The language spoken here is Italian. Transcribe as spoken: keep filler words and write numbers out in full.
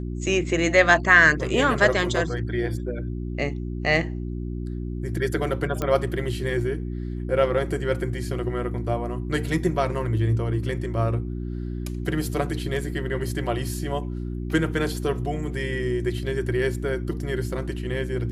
Sì, si rideva tanto. Non mi Io hanno già infatti a un raccontato certo... di Trieste. Eh, eh? Di Trieste quando appena sono arrivati i primi cinesi. Era veramente divertentissimo come lo raccontavano. No, i clienti in bar, non i miei genitori, i clienti in bar. I primi ristoranti cinesi che venivano visti malissimo. Appena appena c'è stato il boom di- dei cinesi a Trieste, tutti nei ristoranti cinesi era